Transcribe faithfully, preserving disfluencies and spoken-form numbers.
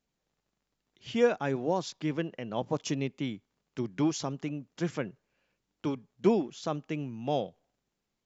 Here I was given an opportunity to do something different, to do something more.